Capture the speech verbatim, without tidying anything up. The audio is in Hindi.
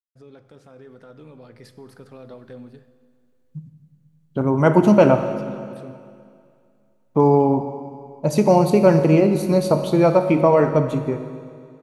तो लगता है सारे बता दूंगा, बाकी स्पोर्ट्स का थोड़ा डाउट है मुझे। चलो मैं पूछूं पहला। चलो पूछो। तो ऐसी कौन सी कंट्री है जिसने सबसे ज्यादा फीफा वर्ल्ड कप जीते?